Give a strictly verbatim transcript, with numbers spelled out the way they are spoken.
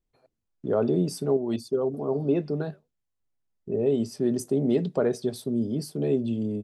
E olha isso, né? o- Isso é um, é um medo, né? É isso, eles têm medo, parece, de assumir isso, né? E de